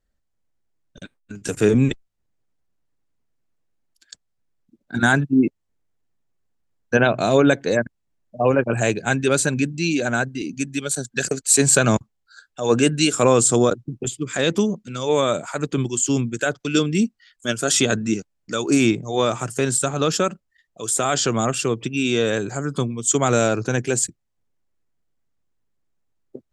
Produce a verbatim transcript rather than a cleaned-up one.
انت فاهمني. انا عندي، ده انا اقول لك يعني، اقول لك على حاجه. عندي مثلا جدي، انا عندي جدي مثلا داخل في تسعين سنه اهو. هو جدي خلاص، هو اسلوب حياته ان هو حفله ام كلثوم بتاعت كل يوم دي ما ينفعش يعديها. لو ايه، هو حرفيا الساعه حداشر او الساعه عشرة ما اعرفش، هو بتيجي آه، حفله ام كلثوم على روتانا كلاسيك.